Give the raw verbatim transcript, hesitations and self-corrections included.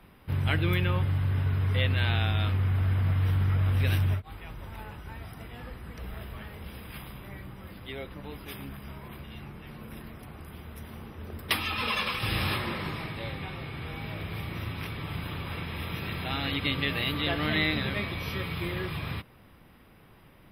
Arduino, and uh, I'm gonna give it a couple of seconds. Uh, you can hear the engine running. And